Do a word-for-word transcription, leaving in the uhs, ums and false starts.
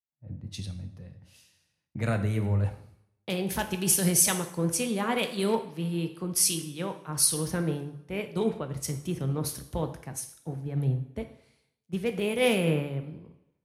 è decisamente gradevole. E infatti, visto che siamo a consigliare, io vi consiglio assolutamente, dopo aver sentito il nostro podcast ovviamente, di vedere